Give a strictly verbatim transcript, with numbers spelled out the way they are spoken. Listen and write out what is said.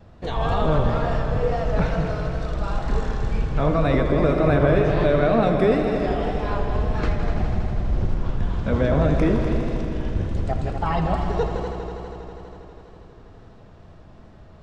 Nhỏ. Ừ. Không, con này cũng được, con này phải đều béo hơn ký. Đều béo hơn ký. Chập chập tay nữa.